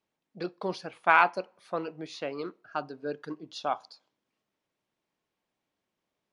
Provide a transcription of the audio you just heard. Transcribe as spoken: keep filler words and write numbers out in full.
De konservator fan it museum hat de wurken útsocht.